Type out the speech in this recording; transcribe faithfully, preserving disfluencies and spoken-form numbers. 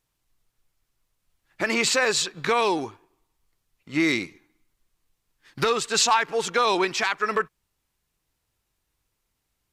And he says, go ye. Those disciples go in chapter number